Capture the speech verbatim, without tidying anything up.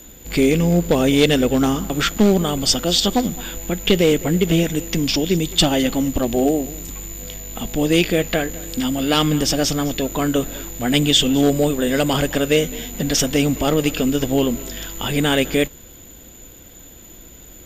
కేనోపాయేన లగుణ విష్ణు నామ సహస్రకం పఠ్యతే பண்டிதேர் நித்தியம் சோதிமிச்சாயகம் பிரபோ. அப்போதே கேட்டாள், நாம் எல்லாம் இந்த சகசநாமத்தை உட்காண்டு வணங்கி சொல்லுவோமோ இவ்வளவு நீளமாக இருக்கிறதே என்ற சந்தேகம் பார்வதிக்கு வந்தது போலும். ஆகினாலே கேட்